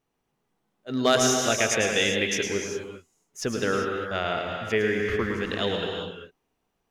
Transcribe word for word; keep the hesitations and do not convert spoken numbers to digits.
Unless, like I said, they mix it with some of their uh, very proven element.